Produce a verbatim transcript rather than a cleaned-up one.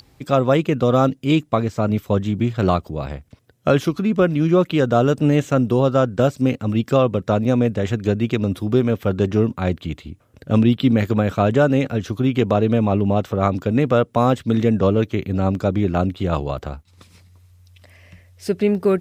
कार्रवाई के दौरान एक पाकिस्तानी फौजी भी हलाक हुआ है। अल-शुक्री पर न्यूयॉर्क की अदालत ने सन दो हज़ार दस में अमेरिका और बरतानिया में दहशतगर्दी के मंसूबे में फर्द जुर्म आयद की थी। अमरीकी महकमा खारजा ने अल-शुक्री के बारे में मालूमात फराहम करने पर पाँच मिलियन डॉलर के इनाम का भी ऐलान किया हुआ था। Supreme court